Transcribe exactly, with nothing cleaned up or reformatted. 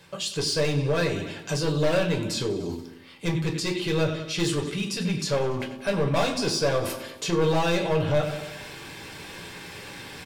much the same way as a learning tool. In particular, she's repeatedly told and reminds herself to rely on her